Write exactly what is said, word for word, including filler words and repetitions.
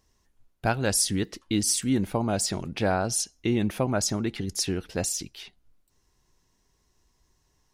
Par la suite, il suit une formation jazz et une formation d'écriture classique.